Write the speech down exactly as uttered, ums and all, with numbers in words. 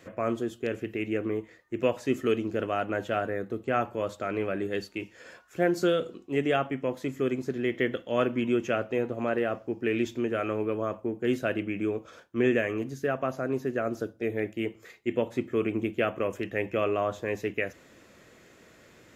पाँच सौ square feet area में इपॉक्सी फ्लोरिंग करवाना चाह रहे हैं तो क्या कॉस्ट आने वाली है इसकी। फ्रेंड्स, यदि आप इपॉक्सी फ्लोरिंग से रिलेटेड और वीडियो चाहते हैं तो हमारे आपको प्लेलिस्ट में जाना होगा, वहाँ आपको कई सारी वीडियो मिल जाएंगे जिससे आप आसानी से जान सकते हैं कि इपॉक्सी फ्लोरिंग के क्या प्रॉफिट हैं, क्या लॉस हैं, इसे कैसे